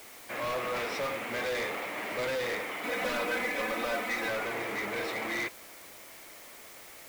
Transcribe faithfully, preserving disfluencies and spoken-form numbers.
और सब मेरे बड़े नेता कमलनाथ जी, राधा जी, वीरेंद्र सिंह जी